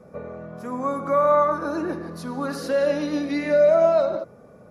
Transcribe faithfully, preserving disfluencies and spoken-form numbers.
To a God, to a Savior.